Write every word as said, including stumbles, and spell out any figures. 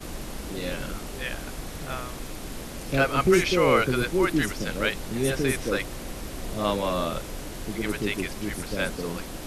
Yeah. Yeah. Um, yeah, I'm, I'm pretty sure because it's forty-three percent, right? In the U S A, it's like um uh, give or take is three percent, so like